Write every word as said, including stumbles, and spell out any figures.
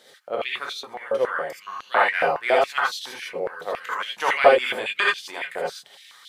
uh, because of the moratorium right now, the unconstitutional moratorium, which Joe Biden even admits the unconstitutional.